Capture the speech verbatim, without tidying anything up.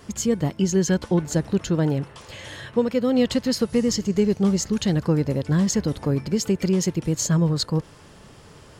да излезат од заклучување. Во Македонија четиристо педесет и девет нови случаи на ковид деветнаесет, од кои двеста и триесет и пет само во Скопје.